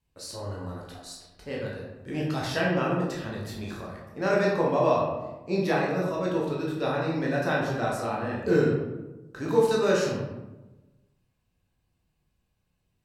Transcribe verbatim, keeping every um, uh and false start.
سان من و توست. ته بده. ببین قشنگ معلومه تنت میخوره. اینا رو ول کن بابا. این جریان خوابت افتاده تو دهن این ملت همیشه در صحنه. کی گفته بهشون؟